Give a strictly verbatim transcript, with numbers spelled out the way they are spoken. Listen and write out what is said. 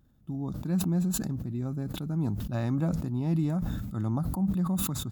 Tuvo tres meses en periodo de tratamiento. La hembra tenía heridas, pero lo más complejo fue su